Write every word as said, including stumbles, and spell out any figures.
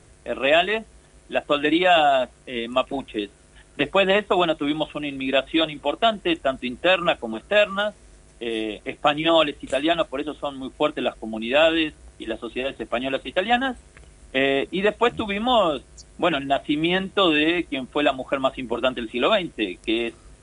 eh, reales, las tolderías eh, mapuches. Después de eso, bueno, tuvimos una inmigración importante, tanto interna como externa, eh, españoles, italianos, por eso son muy fuertes las comunidades y las sociedades españolas e italianas. Eh, y después tuvimos, bueno, el nacimiento de quien fue la mujer más importante del siglo veinte, que es